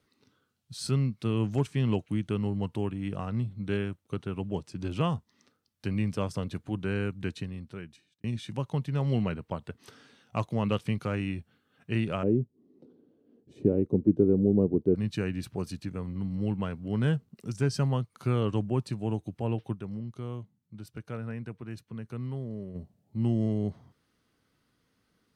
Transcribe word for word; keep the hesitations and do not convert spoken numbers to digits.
sunt, vor fi înlocuite în următorii ani de către roboți. Deja tendința asta a început de decenii întregi, știi? Și va continua mult mai departe. Acum, dat fiindcă ai A I și ai computere mult mai puternice, ai dispozitive mult mai bune, îți dai seama că roboții vor ocupa locuri de muncă despre care înainte puteai spune că nu, nu,